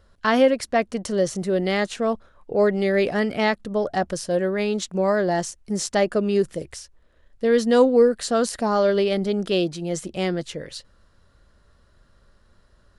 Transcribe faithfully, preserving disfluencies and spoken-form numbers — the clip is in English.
I had expected to listen to a natural, ordinary, unactable episode arranged more or less in stichomuthics. There is no work so scholarly and engaging as the Amateurs.